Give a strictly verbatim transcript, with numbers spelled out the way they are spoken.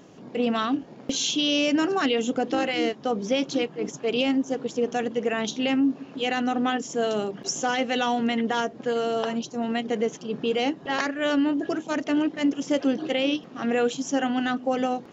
prima. Și normal, e o jucătoare top zece, cu experiență, câștigătoare de Grand Slam. Era normal să, să aibă la un moment dat uh, niște momente de sclipire. Dar uh, mă bucur foarte mult pentru setul trei. Am reușit să rămân acolo.